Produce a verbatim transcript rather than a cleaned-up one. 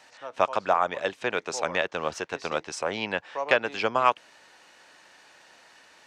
فقبل عام ألف وتسعمائة وستة وتسعين كانت جماعة